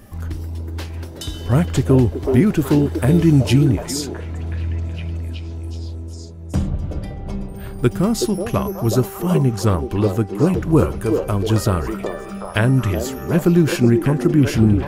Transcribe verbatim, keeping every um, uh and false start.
Practical, beautiful and ingenious. The castle clock was a fine example of the great work of Al-Jazari and his revolutionary contribution